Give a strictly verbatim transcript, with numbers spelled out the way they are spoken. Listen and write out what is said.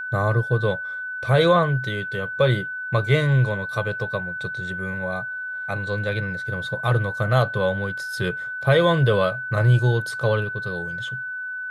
なるほど。台湾っていうと、やっぱり、まあ、言語の壁とかもちょっと自分は、あの、存じ上げるんですけども、そう、あるのかなとは思いつつ、台湾では何語を使われることが多いんでしょうか？